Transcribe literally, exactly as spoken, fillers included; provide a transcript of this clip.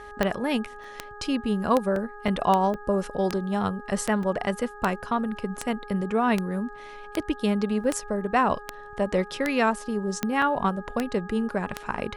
But at length, tea being over, and all, both old and young, assembled as if by common consent in the drawing-room, it began to be whispered about that their curiosity was now on the point of being gratified.